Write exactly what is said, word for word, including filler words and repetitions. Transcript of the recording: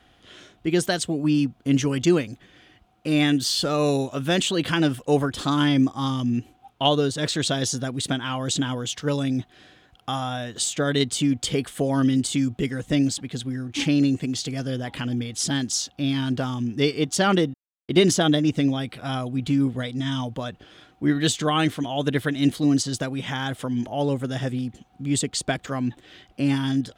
because that's what we enjoy doing. And so eventually, kind of over time, um, all those exercises that we spent hours and hours drilling uh, started to take form into bigger things because we were chaining things together that kind of made sense. And um, it, it sounded, it didn't sound anything like uh, we do right now, but we were just drawing from all the different influences that we had from all over the heavy music spectrum and